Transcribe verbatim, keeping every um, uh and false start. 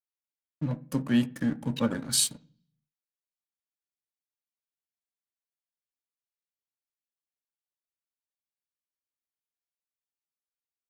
納得いく答えだし。